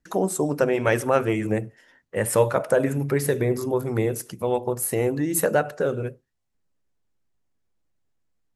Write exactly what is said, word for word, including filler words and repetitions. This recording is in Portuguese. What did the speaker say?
consumo também, mais uma vez, né? É só o capitalismo percebendo os movimentos que vão acontecendo e se adaptando, né?